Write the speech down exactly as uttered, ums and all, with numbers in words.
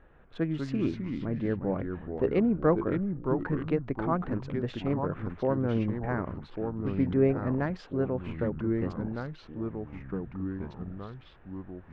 So you, so see, you see, my dear boy, my dear boy that any broker, that any broker who could get the contents of this chamber for four million pounds would be doing a nice little stroke of business.